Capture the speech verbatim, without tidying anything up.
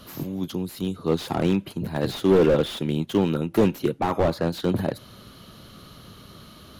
服务中心和赏樱平台是为了使民众能更解八卦山生态。